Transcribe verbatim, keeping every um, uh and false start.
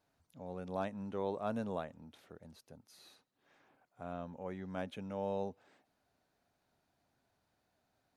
all enlightened, all unenlightened, for instance. Um, or you imagine all